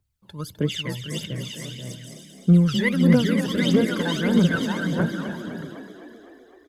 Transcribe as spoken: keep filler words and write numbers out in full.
Воспрещается. Неужели вы должны сражать корабли?